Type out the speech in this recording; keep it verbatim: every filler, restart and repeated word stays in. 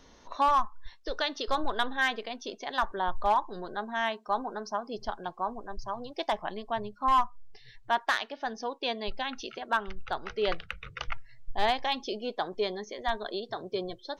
kho. Dụ các anh chị có một năm hai thì các anh chị sẽ lọc là có của một năm hai, có một năm sáu thì chọn là có một năm sáu, những cái tài khoản liên quan đến kho. Và tại cái phần số tiền này các anh chị sẽ bằng tổng tiền. Đấy, các anh chị ghi tổng tiền nó sẽ ra gợi ý tổng tiền nhập xuất